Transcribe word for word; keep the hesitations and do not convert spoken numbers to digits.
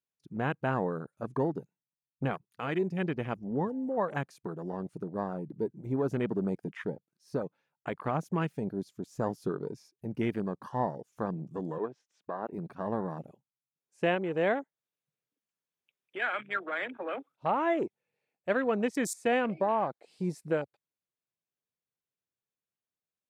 Matt Bauer of Golden. Now, I'd intended to have one more expert along for the ride, but he wasn't able to make the trip. So I crossed my fingers for cell service and gave him a call from the lowest spot in Colorado. Sam, you there? Yeah, I'm here, Ryan. Hello. Hi. Everyone, this is Sam Bach. He's the